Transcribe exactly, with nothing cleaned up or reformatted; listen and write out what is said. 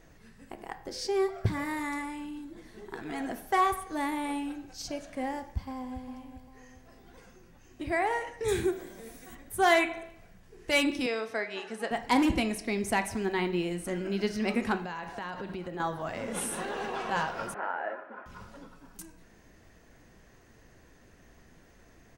I got the champagne, I'm in the fast lane, Chick-a-pay. You hear it? It's like, thank you, Fergie, because if anything screams sex from the nineties and needed to make a comeback, that would be the Nell voice. That was hot.